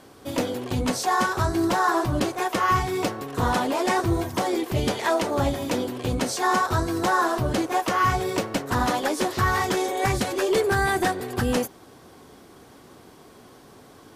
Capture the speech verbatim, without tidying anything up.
إن شاء الله لتفعل قال له قل في الأول إن شاء الله لتفعل قال جحا للرجل لماذا